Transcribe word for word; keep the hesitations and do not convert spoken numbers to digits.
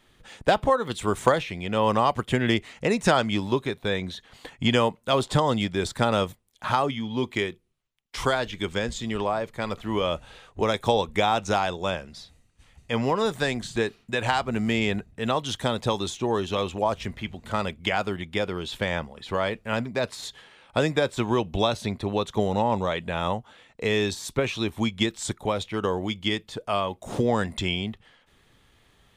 That part of it's refreshing, you know, an opportunity. Anytime you look at things, you know, I was telling you this kind of how you look at tragic events in your life kind of through a what I call a God's eye lens. And one of the things that, that happened to me, and, and I'll just kind of tell this story, is I was watching people kind of gather together as families, right? And I think that's I think that's a real blessing to what's going on right now, is especially if we get sequestered or we get uh, quarantined.